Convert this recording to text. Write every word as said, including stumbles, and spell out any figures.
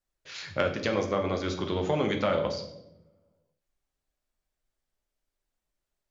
Тетяна з нами на зв'язку телефоном. Вітаю вас.